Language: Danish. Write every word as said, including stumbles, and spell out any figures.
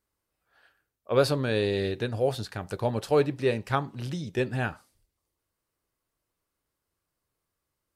Og hvad så med den Horsens kamp, der kommer? Tror I, det bliver en kamp lige den her?